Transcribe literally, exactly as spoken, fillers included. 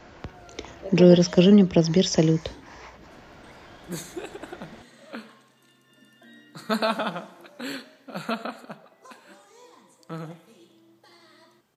джой расскажи мне про сбер салют.